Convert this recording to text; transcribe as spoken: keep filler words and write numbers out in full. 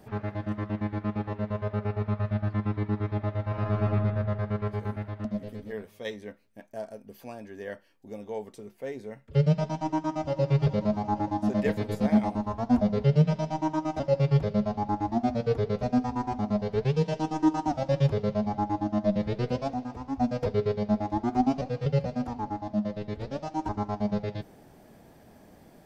You can hear the phaser, uh, the flanger there. We're going to go over to the phaser. It's a different sound.